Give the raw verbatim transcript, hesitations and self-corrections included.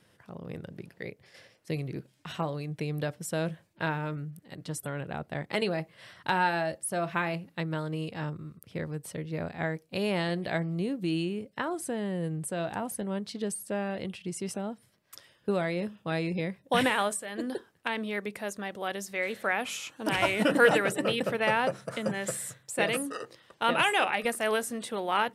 Halloween, that'd be great. So you can do a Halloween themed episode, um, and just throwing it out there. Anyway, uh, so hi, I'm Melanie, um, here with Sergio, Eric, and our newbie, Allison. So Allison, why don't you just uh, introduce yourself? Who are you? Why are you here? Well, I'm Allison. I'm here because my blood is very fresh, and I heard there was a need for that in this setting. Yes. Um, yes. I don't know. I guess I listen to a lot